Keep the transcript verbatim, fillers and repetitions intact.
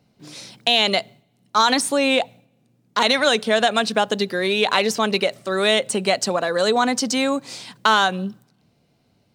And honestly, I didn't really care that much about the degree. I just wanted to get through it to get to what I really wanted to do. Um,